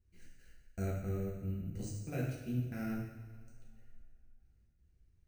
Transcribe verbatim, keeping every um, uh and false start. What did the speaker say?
pozwalać mi na